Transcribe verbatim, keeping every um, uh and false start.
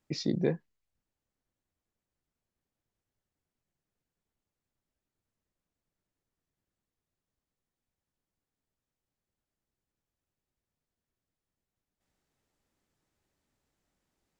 kişiydi.